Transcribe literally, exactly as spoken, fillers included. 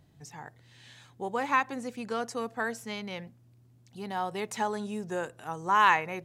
It's hard. Well, what happens if you go to a person and, you know, they're telling you the a lie, and they